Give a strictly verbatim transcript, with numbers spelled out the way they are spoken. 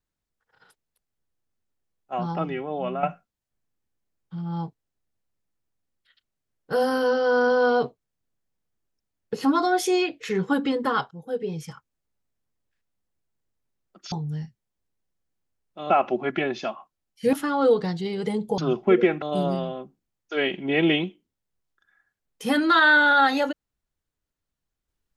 好，到你好，问我嗯，了。好，呃，什么东西只会变大，不会变小？呃，大不会变小，其实范围我感觉有点广，只会变因为呃，对，年龄。天呐，要不